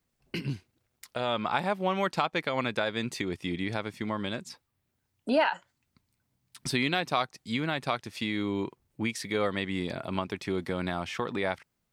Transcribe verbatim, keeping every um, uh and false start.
um, I have one more topic I want to dive into with you. Do you have a few more minutes? Yeah. So you and I talked. You and I talked a few weeks ago, or maybe a month or two ago now, shortly after